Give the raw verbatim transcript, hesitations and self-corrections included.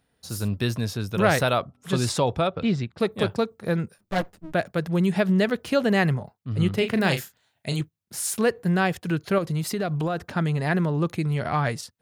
and businesses that right. are set up for Just this sole purpose. Easy, click, click, yeah. click, and but, but but when you have never killed an animal mm-hmm. and you take a knife and you slit the knife through the throat and you see that blood coming, an animal looking in your eyes,